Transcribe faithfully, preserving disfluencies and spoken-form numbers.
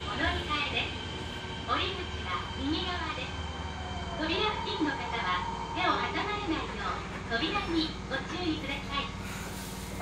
扉にご注意ください。